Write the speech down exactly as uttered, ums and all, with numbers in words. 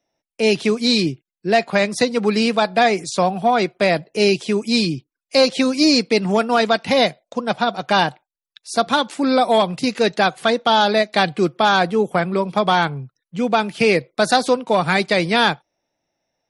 เอ คิว อี และแขวงเซญบุรีวัดได้สองร้อยแปด เอ คิว อี เอ คิว อี เป็นหัวหน่วยวัดแท้คุณภาพอากาศสภาพฝุ่นละอองที่เกิดจากไฟป่าและการจูดป่าอยู่แขวงหลวงพระบางอยู่บางเขตประชาชนก็หายใจยาก